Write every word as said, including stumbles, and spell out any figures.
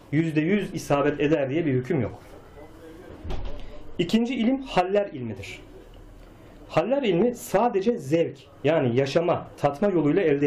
yüzde yüz isabet eder diye bir hüküm yok. İkinci ilim haller ilmidir. Haller ilmi sadece zevk, yani yaşama, tatma yoluyla elde